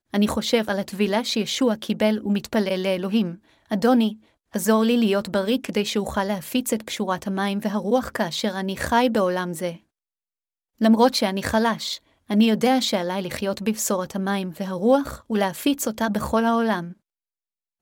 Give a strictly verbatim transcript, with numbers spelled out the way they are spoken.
אני חושב על התבילה שישוע קיבל ומתפלל לאלוהים, אדוני, עזור לי להיות בריא כדי שאוכל להפיץ את קשורת המים והרוח כאשר אני חי בעולם זה. למרות שאני חלש, אני יודע שעליי לחיות בבשורת המים והרוח ולהפיץ אותה בכל העולם.